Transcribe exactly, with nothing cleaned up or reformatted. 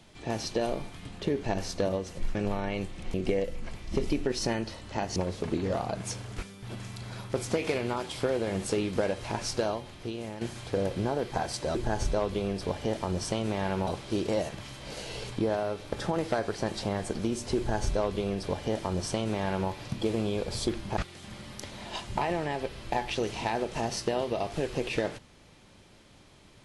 pastel, two pastels in line, you get fifty percent pastels will be your odds. Let's take it a notch further and say you bred a pastel P N to another pastel. Pastel genes will hit on the same animal P N. You have a twenty-five percent chance that these two pastel genes will hit on the same animal, giving you a super pastel. I don't have, actually have a pastel, but I'll put a picture up